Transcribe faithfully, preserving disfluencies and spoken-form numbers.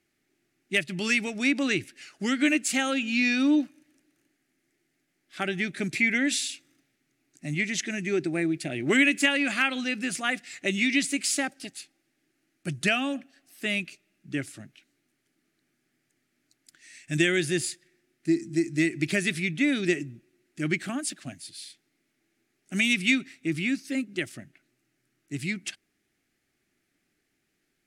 You have to believe what we believe. We're going to tell you how to do computers, and you're just going to do it the way we tell you. We're going to tell you how to live this life, and you just accept it. But don't think different. And there is this, the, the, the, because if you do, the, there'll be consequences. I mean, if you if you think different, if you